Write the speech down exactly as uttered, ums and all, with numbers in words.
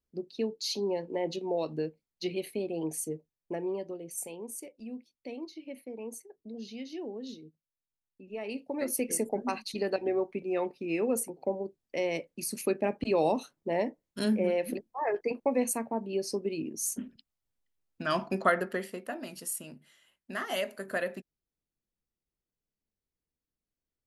do que eu tinha, né, de moda, de referência na minha adolescência e o que tem de referência nos dias de hoje. E aí, como eu sei que você compartilha da mesma opinião que eu, assim, como é, isso foi para pior, né? Uhum. É, eu falei, ah, eu tenho que conversar com a Bia sobre isso. Não, concordo perfeitamente, assim. Na época que eu era